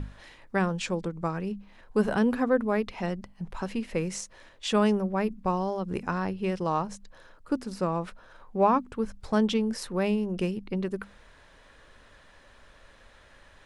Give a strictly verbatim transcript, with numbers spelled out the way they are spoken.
round-shouldered body, with uncovered white head and puffy face showing the white ball of the eye he had lost, Kutuzov walked with plunging, swaying gait into the